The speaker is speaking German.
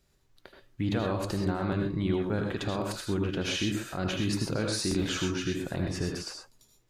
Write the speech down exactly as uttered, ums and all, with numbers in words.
Wieder auf den Namen "Niobe" getauft, wurde das Schiff anschließend als Segelschulschiff eingesetzt.